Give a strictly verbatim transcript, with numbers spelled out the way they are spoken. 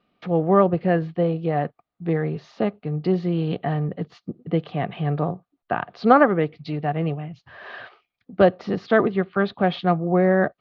to a whirl because they get very sick and dizzy, and it's they can't handle that. So not everybody can do that anyways. But to start with your first question of where